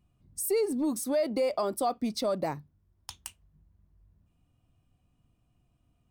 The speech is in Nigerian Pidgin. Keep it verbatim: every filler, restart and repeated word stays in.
Six books wey dey on top each other.